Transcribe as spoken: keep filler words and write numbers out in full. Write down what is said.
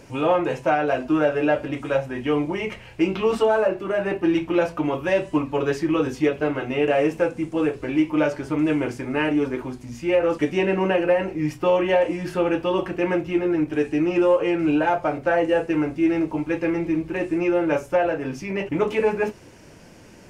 Blonde está a la altura de las películas de John Wick, e incluso a la altura de películas como Deadpool, por decirlo de cierta manera. Este tipo de películas que son de mercenarios, de justicieros, que tienen una gran historia y sobre todo que te mantienen entretenido en la pantalla, te mantienen completamente entretenido en la sala del cine y no quieres des